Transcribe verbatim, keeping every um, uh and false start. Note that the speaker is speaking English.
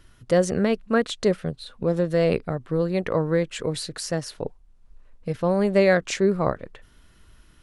It doesn't make much difference whether they are brilliant or rich or successful, if only they are true-hearted.